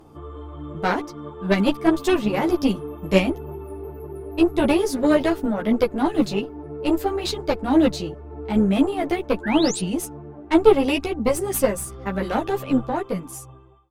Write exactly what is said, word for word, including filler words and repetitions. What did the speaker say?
But when it comes to reality, then in today's world of modern technology, information technology and many other technologies and the related businesses have a lot of importance.